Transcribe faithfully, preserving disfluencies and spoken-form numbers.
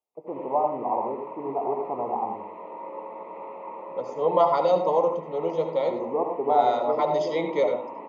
فاكر طبعا العربيات الصيني لا وحشه بعيد عنها. بس هما حاليا طوروا التكنولوجيا بتاعتهم، بالظبط بقى ما محدش ينكر